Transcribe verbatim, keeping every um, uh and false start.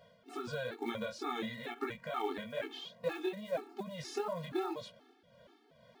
fazer a recomendação e aplicar o remédio, haveria punição, digamos,